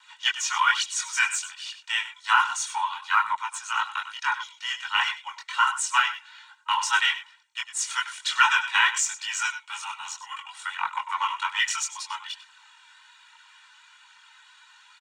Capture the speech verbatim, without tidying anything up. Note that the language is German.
Gibt's für euch zusätzlich den Jahresvorrat Jacob-Parzesan an Vitamin D drei und K zwei. Außerdem gibt's fünf Travel Packs, die sind besonders gut auch für Jakob. Wenn man unterwegs ist, muss man nicht